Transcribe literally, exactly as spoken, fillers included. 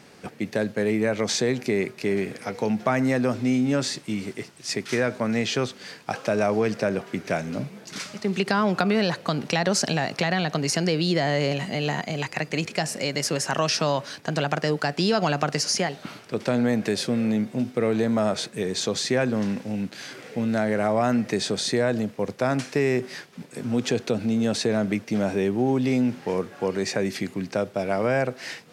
Hospital Pereira Rosell, que, que acompaña a los niños y se queda con ellos hasta la vuelta al hospital, ¿no? Esto implicaba un cambio en las, claros, en la, clara en la condición de vida, de la, en, la, en las características de su desarrollo, tanto la parte educativa como la parte social. Totalmente, es un, un problema eh, social, un, un, un agravante social importante. Muchos de estos niños eran víctimas de bullying por, por esa dificultad para ver.